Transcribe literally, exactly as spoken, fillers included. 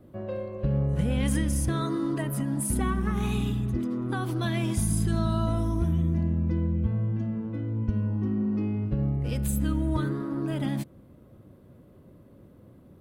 There's a song that's inside of my soul. It's the one that I've